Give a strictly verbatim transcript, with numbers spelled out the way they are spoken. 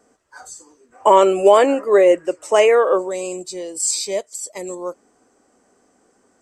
On one grid, the player arranges ships and